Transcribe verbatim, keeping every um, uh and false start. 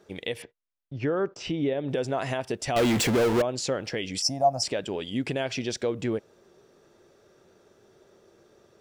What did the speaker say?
If your T M does not have to tell you to go run certain trades, you see it on the schedule, you can actually just go do it.